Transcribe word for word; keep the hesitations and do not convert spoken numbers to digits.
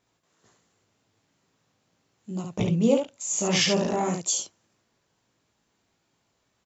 например сожрать